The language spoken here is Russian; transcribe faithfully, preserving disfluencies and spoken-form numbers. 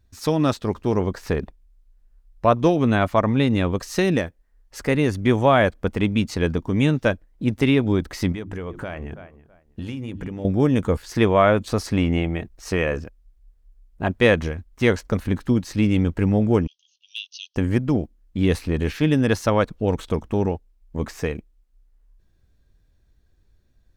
Организационная структура в Excel. Подобное оформление в Excel скорее сбивает потребителя документа и требует к себе привыкания. Линии прямоугольников сливаются с линиями связи. Опять же, текст конфликтует с линиями прямоугольников. Имейте это в виду, если решили нарисовать орг-структуру в Excel.